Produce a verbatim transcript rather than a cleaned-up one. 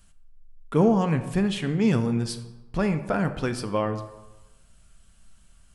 Go on and finish your meal in this plain fireplace of ours.